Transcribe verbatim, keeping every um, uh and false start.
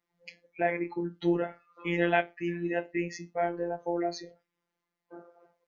La agricultura era la actividad principal de la población.